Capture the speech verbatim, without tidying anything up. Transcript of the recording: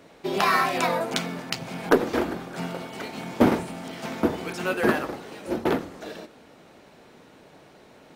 What's another animal?